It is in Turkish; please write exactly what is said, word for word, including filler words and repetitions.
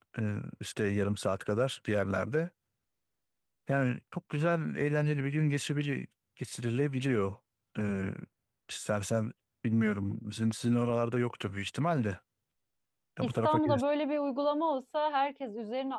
Ee, işte yarım saat kadar bir yerlerde. Yani çok güzel, eğlenceli bir gün geçirebili- geçirilebiliyor. Ee, istersen bilmiyorum. Sizin, sizin oralarda yoktur büyük ihtimalle. Ya bu tarafa İstanbul'da gelirsin. böyle bir uygulama olsa herkes üzerine